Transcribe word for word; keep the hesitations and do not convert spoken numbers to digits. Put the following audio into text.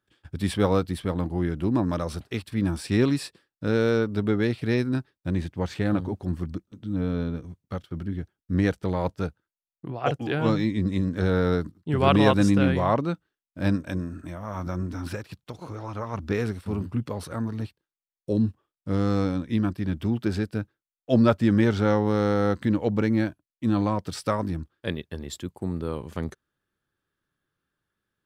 Het is wel, het is wel een goede doelman, maar als het echt financieel is, uh, de beweegredenen, dan is het waarschijnlijk mm. ook om Verb- uh, Bart Verbrugge meer te laten Waard, ja. in, in, uh, in waarde in uw waarde. En, en ja, dan, dan ben je toch wel raar bezig voor een club als Anderlecht om uh, iemand in het doel te zetten, omdat die meer zou uh, kunnen opbrengen in een later stadium. En, en is het ook om de van